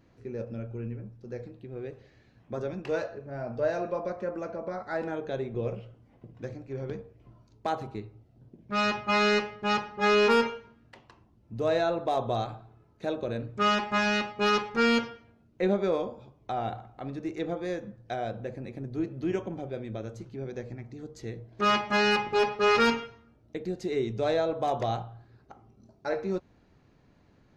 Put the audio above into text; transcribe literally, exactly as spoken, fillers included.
স্কেলে আপনারা করে নেবেন। তো দেখেন কিভাবে বাজাবেন। দয়াল বাবা কেবলা কাবা আয়নার কারিগর, দেখেন কিভাবে পা থেকে দয়াল বাবা, খেয়াল করেন এভাবেও আমি যদি এভাবে দেখেন এখানে দুই দুই রকম ভাবে আমি বাজাচ্ছি। কিভাবে দেখেন, একটি হচ্ছে একটি হচ্ছে এই দয়াল বাবা, আরেকটি হচ্ছে